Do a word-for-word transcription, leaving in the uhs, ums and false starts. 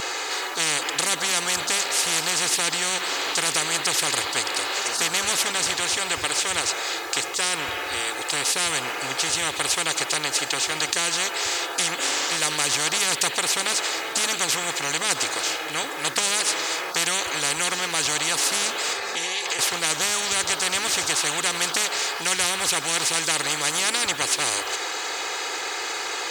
eh, rápidamente si es necesario tratamientos al respecto. Tenemos una situación de personas que están, eh, ustedes saben, muchísimas personas que están en situación de calle y la mayoría de estas personas tienen consumos problemáticos, ¿no? No todas, pero la enorme mayoría sí. Y es una deuda que tenemos y que seguramente no la vamos a poder saldar ni mañana ni pasado.